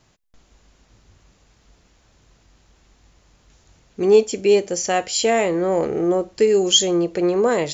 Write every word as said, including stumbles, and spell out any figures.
мне тебе это сообщаю но но ты уже не понимаешь